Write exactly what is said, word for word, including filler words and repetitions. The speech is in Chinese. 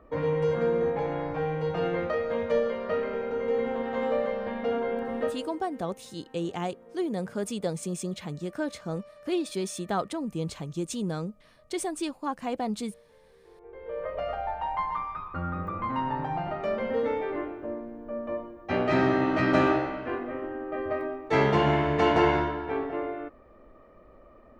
提供半导体、A I、绿能科技等新兴产业课程，可以学习到重点产业技能。这项计划开办至